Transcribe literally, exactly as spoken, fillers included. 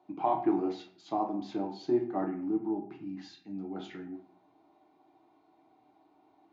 The populace saw themselves safeguarding liberal peace in the Western